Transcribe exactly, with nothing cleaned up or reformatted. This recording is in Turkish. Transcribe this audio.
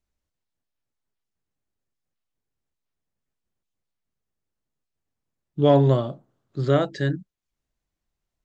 Valla zaten